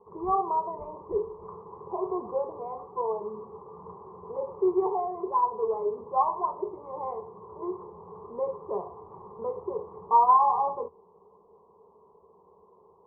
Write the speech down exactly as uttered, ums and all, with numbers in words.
Feel Mother Nature. Take a good handful and make sure your hair is out of the way. You don't want this in your hair. Just mix it. Mix it all over.